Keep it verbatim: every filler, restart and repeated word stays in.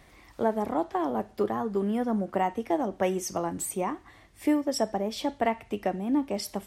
La derrota electoral d'Unió Democràtica del País Valencià féu desaparèixer pràcticament aquesta